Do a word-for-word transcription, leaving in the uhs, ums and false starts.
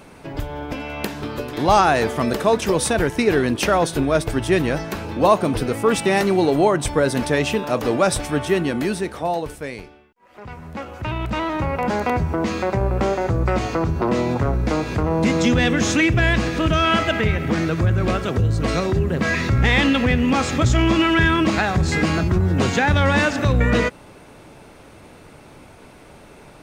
Live from the Cultural Center Theater in Charleston, West Virginia, welcome to the first annual awards presentation of the West Virginia Music Hall of Fame. Did you ever sleep at the foot of the bed when the weather was a whistle cold and the wind was whistling around the house and the moon was ever as gold?